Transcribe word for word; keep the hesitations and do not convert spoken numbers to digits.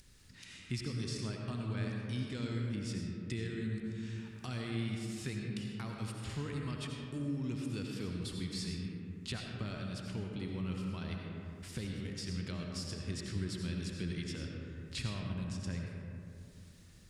He's got this like unaware ego, he's endearing. I think out of pretty much all of the films we've seen, Jack Burton is probably one of my favourites in regards to his charisma and his ability to charm and entertain.